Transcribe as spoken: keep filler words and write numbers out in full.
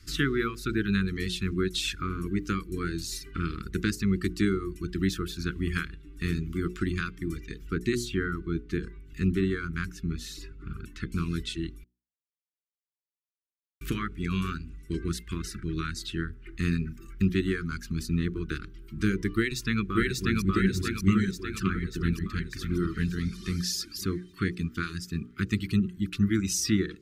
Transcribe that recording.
This year we also did an animation which uh, we thought was uh, the best thing we could do with the resources that we had, and we were pretty happy with it. But this year with the NVIDIA Maximus uh, technology, far beyond what was possible last year, and NVIDIA Maximus enabled that. The the greatest thing about greatest it was thing about greatest thing about greatest thing about the rendering time because we were rendering things so quick and fast, and I think you can you can really see it.